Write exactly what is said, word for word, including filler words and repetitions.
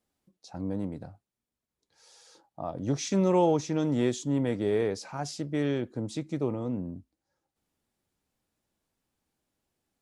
장면입니다. 아, 육신으로 오시는 예수님에게 사십 일 금식 기도는